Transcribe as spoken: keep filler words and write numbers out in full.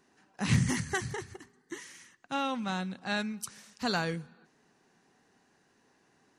Oh, man. Um, hello.